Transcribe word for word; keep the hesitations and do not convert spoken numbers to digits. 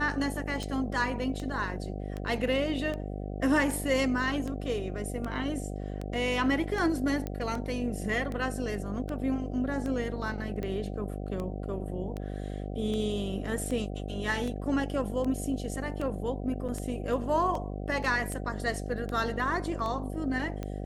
nessa questão da identidade. A igreja vai ser mais o quê? Vai ser mais é, americanos mesmo, porque lá não tem zero brasileiros. Eu nunca vi um, um brasileiro lá na igreja que eu, que, eu, que eu vou. E assim, e aí como é que eu vou me sentir? Será que eu vou me conseguir? Eu vou pegar essa parte da espiritualidade, óbvio, né?